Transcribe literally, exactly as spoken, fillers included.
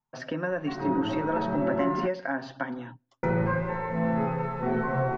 Esquema de distribució de les competències a Espanya.